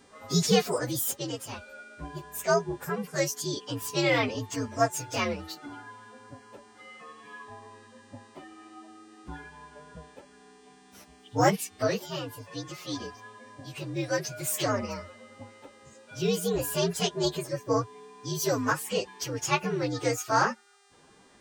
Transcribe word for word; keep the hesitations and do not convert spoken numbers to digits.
Be careful of his spin attack. His skull will come close to you and spin around and deal lots of damage. Once both hands have been defeated, you can move on to the skull now. Using the same technique as before, use your musket to attack him when he goes far.